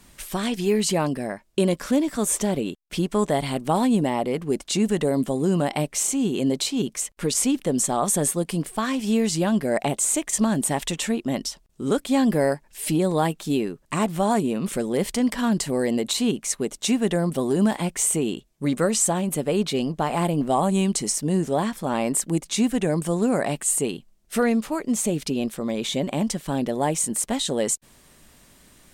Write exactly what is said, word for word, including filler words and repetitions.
five years younger. In a clinical study, people that had volume added with Juvederm Voluma X C in the cheeks perceived themselves as looking five years younger at six months after treatment. Look younger, feel like you. Add volume for lift and contour in the cheeks with Juvederm Voluma X C. Reverse signs of aging by adding volume to smooth laugh lines with Juvederm Volure X C. For important safety information and to find a licensed specialist,